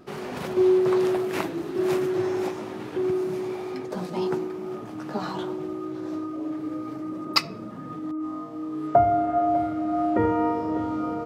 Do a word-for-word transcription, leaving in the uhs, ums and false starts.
Também, claro.